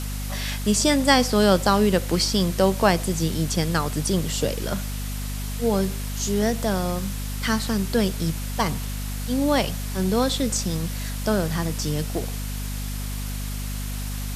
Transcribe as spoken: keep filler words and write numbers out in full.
你现在所有遭遇的不幸都怪自己以前脑子进水了。我觉得他算对一半，因为很多事情都有它的结果。